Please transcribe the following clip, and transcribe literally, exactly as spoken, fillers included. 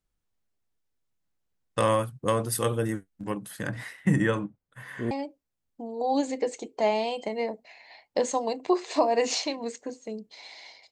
اه اه، ده سؤال غريب برضه يعني. يلا. Né? Músicas que tem, entendeu? Eu sou muito por fora de música, assim.